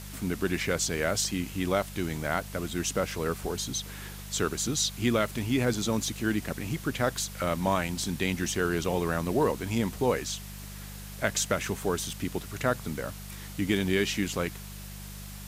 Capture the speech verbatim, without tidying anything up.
from the British S A S. He, he left doing that. That was their Special Air Forces services. He left, and he has his own security company. He protects uh, mines in dangerous areas all around the world, and he employs ex-Special Forces people to protect them there. You get into issues like